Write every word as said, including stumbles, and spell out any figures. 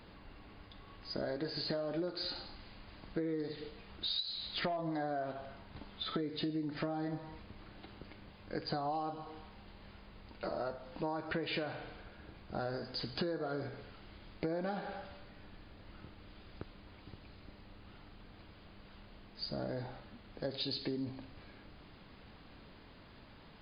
So this is how it looks. Very strong uh, square tubing frame. It's a hard, uh, high pressure. Uh, it's a turbo burner. So that's just been